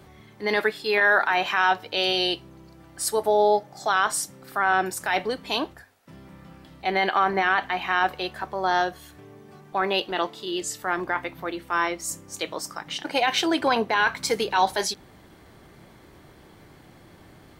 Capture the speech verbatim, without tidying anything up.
And then over here I have a swivel clasp from Sky Blue Pink. And then on that I have a couple of ornate metal keys from Graphic forty-five's Staples collection. Okay, actually going back to the alphas,